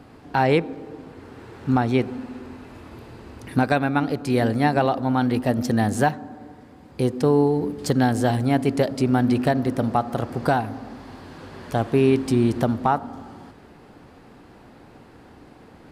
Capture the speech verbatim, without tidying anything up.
aib mayit. Maka memang idealnya kalau memandikan jenazah itu jenazahnya tidak dimandikan di tempat terbuka, tapi di tempat